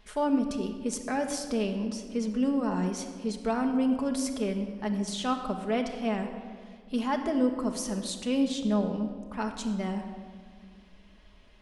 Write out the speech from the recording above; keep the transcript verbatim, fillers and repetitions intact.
Deformity, his earth stains, his blue eyes, his brown wrinkled skin, and his shock of red hair, he had the look of some strange gnome crouching there.